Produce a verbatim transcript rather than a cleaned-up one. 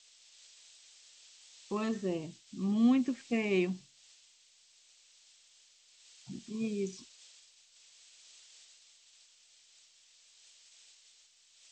Pois é, muito feio. Isso.